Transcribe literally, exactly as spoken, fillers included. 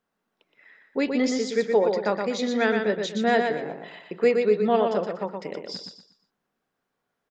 Witnesses report a Caucasian rampage murderer equipped with Molotov cocktails.